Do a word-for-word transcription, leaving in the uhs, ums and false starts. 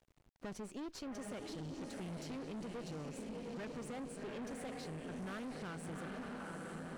That is, each intersection between two individuals represents the intersection of nine classes of